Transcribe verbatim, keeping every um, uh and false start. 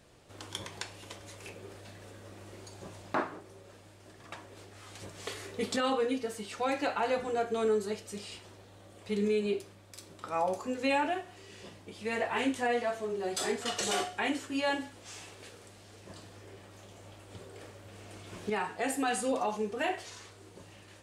Ich glaube nicht, dass ich heute alle hundertneunundsechzig Pelmeni brauchen werde. Ich werde einen Teil davon gleich einfach mal einfrieren. Ja, erstmal so auf dem Brett